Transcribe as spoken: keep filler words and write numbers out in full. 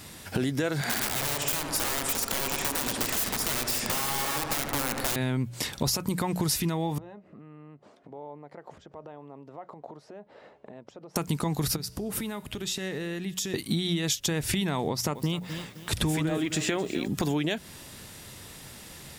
lider. Ostatni konkurs finałowy, bo na Kraków przypadają nam dwa konkursy. Przedostatni konkurs to jest półfinał, który się liczy, i jeszcze finał ostatni, który... Finał liczy się podwójnie?